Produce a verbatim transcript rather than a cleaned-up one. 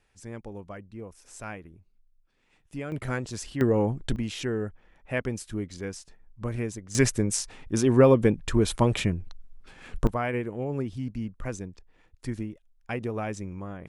example of ideal society. The unconscious hero, to be sure, happens to exist, but his existence is irrelevant to his function, provided only he be present to the idealizing mind.